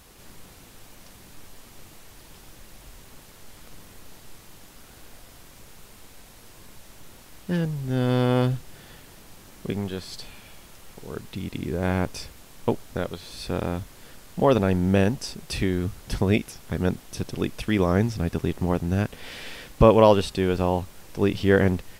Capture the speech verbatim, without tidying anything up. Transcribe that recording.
And uh, we can just four D D that. Oh, that was uh, more than I meant to delete. I meant to delete three lines, and I deleted more than that. But what I'll just do is I'll delete here, and